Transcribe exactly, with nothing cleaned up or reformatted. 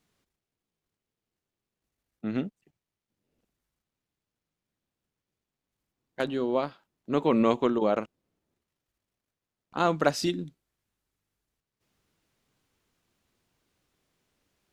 Ujú. Cayobá, no conozco el lugar. Ah, Brasil.